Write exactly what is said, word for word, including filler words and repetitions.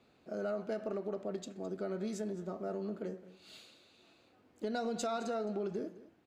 அதெல்லாம் பேப்பரில் கூட படிச்சிருப்போம். அதுக்கான ரீசன் இது தான், வேறு ஒன்றும் கிடையாது. என்ன ஆகும், சார்ஜ் ஆகும் பொழுது